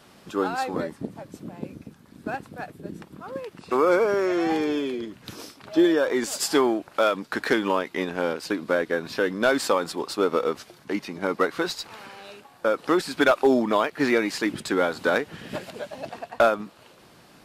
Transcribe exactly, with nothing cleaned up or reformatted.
enjoying this morning? I went to Penspake. First breakfast, porridge. Hey! Julia is still um, cocoon-like in her sleeping bag and showing no signs whatsoever of eating her breakfast. Uh, Bruce has been up all night because he only sleeps two hours a day. Um,